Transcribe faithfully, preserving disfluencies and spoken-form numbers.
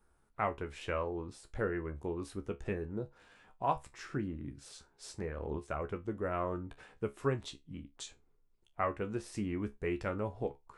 Out of shells, periwinkles with a pin. Off trees, snails out of the ground, the French eat. Out of the sea with bait on a hook.